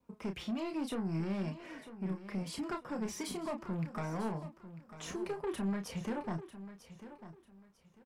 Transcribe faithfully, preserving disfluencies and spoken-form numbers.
이렇게 비밀 계정에 이렇게 심각하게 쓰신 거 보니까요. 충격을 정말 제대로 받.